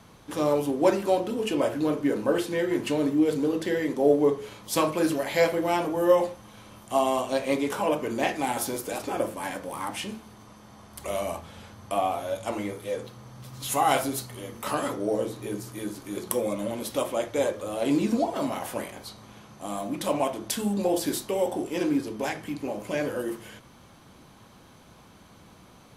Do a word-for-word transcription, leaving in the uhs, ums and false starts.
Because what are you going to do with your life? You want to be a mercenary and join the U S military and go over someplace halfway around the world uh, and get caught up in that nonsense? That's not a viable option. Uh, uh, I mean, as far as this current war is, is, is, is going on and stuff like that, uh, and neither one of them are friends. Uh, we talking about the two most historical enemies of black people on planet Earth.